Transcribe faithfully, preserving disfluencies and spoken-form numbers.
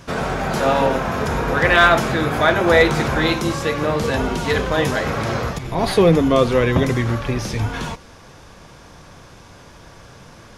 So we're gonna have to find a way to create these signals and get it playing right. Also in the Maserati, we're gonna be replacing